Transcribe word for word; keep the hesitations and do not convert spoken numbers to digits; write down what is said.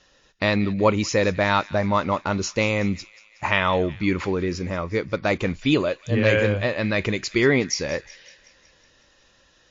And what he said about they might not understand how beautiful it is and how, but they can feel it and yeah. they can and they can experience it.